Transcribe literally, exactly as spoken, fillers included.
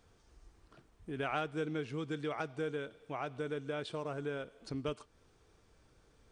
إلى عاد المجهود اللي وعدل معدل الاشاره تنبت